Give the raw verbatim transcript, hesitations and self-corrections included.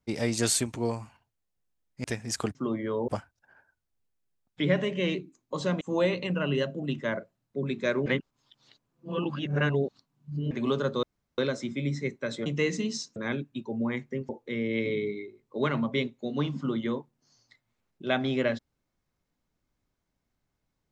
Y ahí yo soy un poco, este, disculpa. Fluyó. Fíjate que, o sea, fue en realidad publicar, publicar un un artículo trató de la sífilis gestacional. Mi tesis y cómo este, eh, o bueno, más bien, cómo influyó la migración